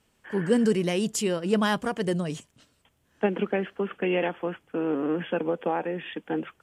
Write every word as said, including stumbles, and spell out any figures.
Cu gândurile aici e mai aproape de noi. Pentru că ai spus că ieri a fost uh, sărbătoare și pentru